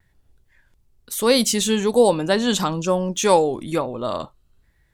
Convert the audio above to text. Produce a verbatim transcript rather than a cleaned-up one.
所以其实如果我们在日常中就有了